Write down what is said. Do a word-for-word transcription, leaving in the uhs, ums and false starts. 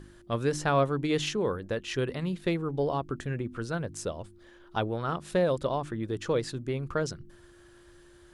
Of this, however, be assured that should any favorable opportunity present itself, I will not fail to offer you the choice of being present.